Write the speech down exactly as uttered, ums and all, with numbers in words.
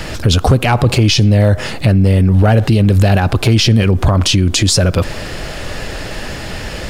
There's a quick application there, and then right at the end of that application, it'll prompt you to set up a